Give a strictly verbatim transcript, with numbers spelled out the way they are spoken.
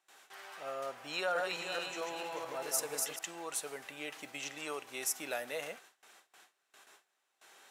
B R T पर जो हमारे सेवेंटी टू और सेवेंटी एट की बिजली और गैस की लाइनें हैं